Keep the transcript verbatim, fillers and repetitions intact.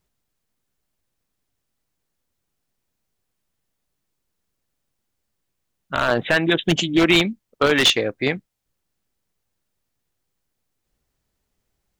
Ha, sen diyorsun ki göreyim, öyle şey yapayım.